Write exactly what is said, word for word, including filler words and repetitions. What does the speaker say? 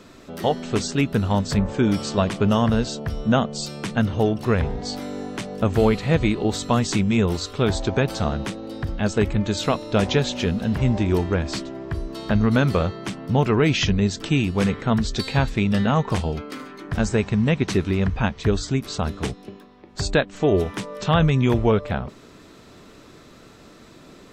Opt for sleep-enhancing foods like bananas, nuts, and whole grains. Avoid heavy or spicy meals close to bedtime, as they can disrupt digestion and hinder your rest. And remember, moderation is key when it comes to caffeine and alcohol, as they can negatively impact your sleep cycle. Step four. Timing your workout.